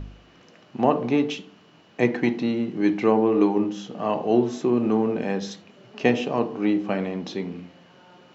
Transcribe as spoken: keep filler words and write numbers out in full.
Mortgage equity withdrawal loans are also known as cash out refinancing